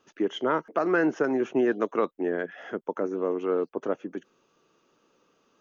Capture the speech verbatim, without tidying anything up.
wpieczna. Pan Mencen już niejednokrotnie pokazywał, że potrafi być